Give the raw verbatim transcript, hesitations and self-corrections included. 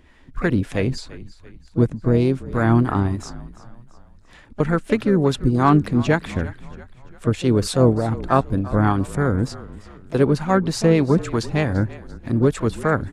pretty face, with brave brown eyes. But her figure was beyond conjecture, for she was so wrapped up in brown furs that it was hard to say which was hair and which was fur.